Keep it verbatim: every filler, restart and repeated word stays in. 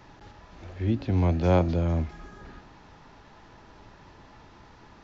видимо да да